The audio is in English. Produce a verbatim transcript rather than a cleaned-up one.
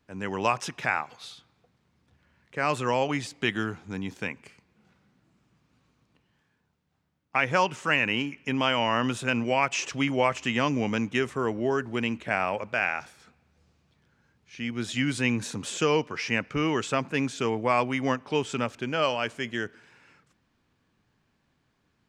and there were lots of cows. Cows are always bigger than you think. I held Franny in my arms and watched, we watched a young woman give her award-winning cow a bath. She was using some soap or shampoo or something, so while we weren't close enough to know, I figure